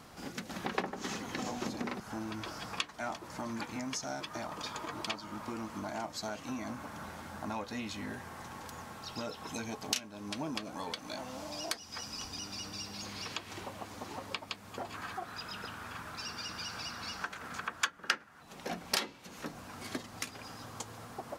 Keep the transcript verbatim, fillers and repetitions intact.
From out from the inside out, because if you put them from the outside in, I know it's easier, but they hit the window and the window won't roll it down.